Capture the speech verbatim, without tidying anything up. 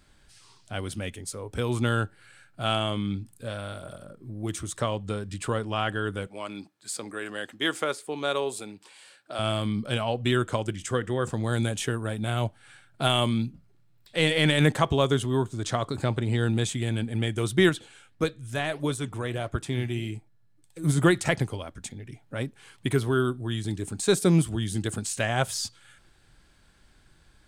I was making. So a Pilsner, um, uh, which was called the Detroit Lager, that won some Great American Beer Festival medals, and um, an alt beer called the Detroit Dwarf. I'm wearing that shirt right now. Um, and, and, and a couple others. We worked with a chocolate company here in Michigan and, and made those beers. But that was a great opportunity. It was a great technical opportunity, right? Because we're we're using different systems, we're using different staffs.